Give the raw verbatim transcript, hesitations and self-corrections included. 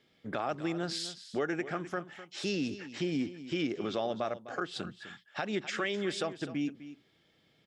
Godliness, where did it come from? He, he, he. It was all about a person. How do you train yourself to be